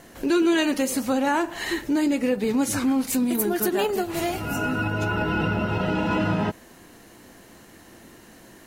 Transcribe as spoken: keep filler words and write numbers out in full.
Domnule, nu te supăra, noi ne grăbim, o să mulțumim. Îți mulțumim, domnule.